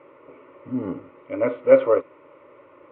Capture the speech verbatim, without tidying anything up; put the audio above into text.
Hmm. And that's that's where